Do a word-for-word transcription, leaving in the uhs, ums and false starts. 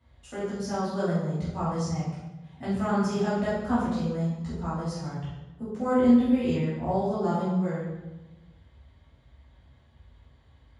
threw themselves willingly to Polly's neck, and Phronsie hugged up comfortingly to Polly's heart, who poured into her ear all the loving words